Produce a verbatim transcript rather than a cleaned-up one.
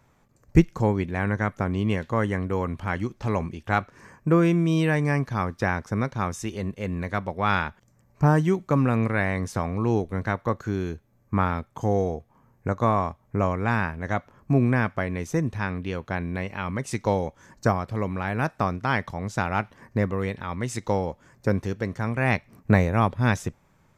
พิษโควิดแล้วนะครับตอนนี้เนี่ยก็ยังโดนพายุถล่มอีกครับโดยมีรายงานข่าวจากสำนักข่าว ซี เอ็น เอ็น นะครับบอกว่าพายุกำลังแรงสองลูกนะครับก็คือมาโคแล้วก็ลอล่านะครับมุ่งหน้าไปในเส้นทางเดียวกันในอ่าวเม็กซิโกจ่อถล่มหลายรัฐตอนใต้ของสหรัฐในบริเวณอ่าวเม็กซิโกจนถือเป็นครั้งแรกในรอบห้าสิบ